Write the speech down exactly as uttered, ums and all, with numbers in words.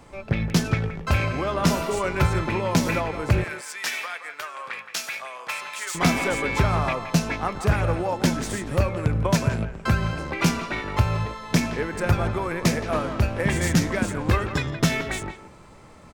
Well, I'm gonna go in this employment office here and see if I can uh, uh, secure myself a job. I'm tired of walking the street humming and bumming. Every time I go in, uh, hey lady, you got to work?